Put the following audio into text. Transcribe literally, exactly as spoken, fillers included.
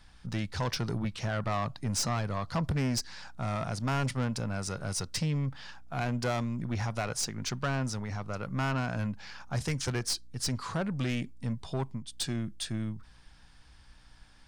the culture that we care about inside our companies uh, as management and as a, as a team, and um, we have that at Signature Brands and we have that at Manna, and I think that it's it's incredibly important to to